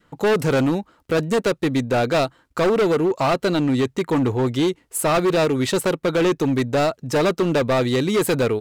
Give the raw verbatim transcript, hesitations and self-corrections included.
ವೃಕೋಧರನು ಪ್ರಜ್ಞೆ ತಪ್ಪಿ ಬಿದ್ದಾಗ ಕೌರವರು ಆತನನ್ನು ಎತ್ತಿಕೊಂಡು ಹೋಗಿ ಸಾವಿರಾರು ವಿಷಸರ್ಪಗಳೇ ತುಂಬಿದ್ದ ಜಲತುಂಡ ಬಾವಿಯಲ್ಲಿ ಎಸೆದರು.